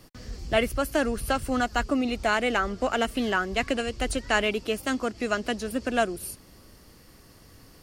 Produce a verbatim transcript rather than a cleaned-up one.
La risposta russa fu un attacco militare lampo alla Finlandia che dovette accettare richieste ancor più vantaggiose per la Rus'.